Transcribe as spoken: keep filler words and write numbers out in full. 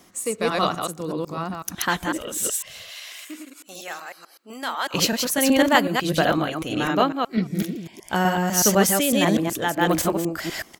Szépen hajlatsz dolgokkal. Hát az... Jaj. Na, és akkor szerintem vágjunk is bele a mai témába. Uh-huh. Uh, szóval szénlelményezlábámot fogunk